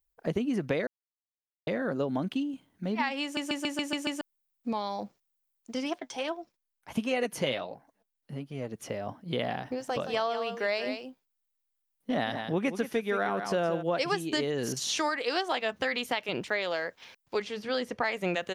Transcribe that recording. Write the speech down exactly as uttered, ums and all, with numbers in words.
I think he's a bear. Bear, a little monkey, maybe? Yeah, he's, he's, he's, he's, he's, he's small. Did he have a tail? I think he had a tail. I think he had a tail. Yeah. He was like but... yellowy gray. Yeah. yeah. We'll get we'll to get figure, figure out uh, what it was he the is. Short. It was like a thirty second trailer, which was really surprising that this